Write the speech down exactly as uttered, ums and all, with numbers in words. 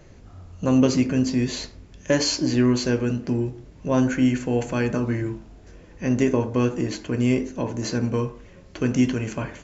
Number sequence IS S Zero seven two one three four five W and Date of birth IS twenty eighth of December twenty twenty five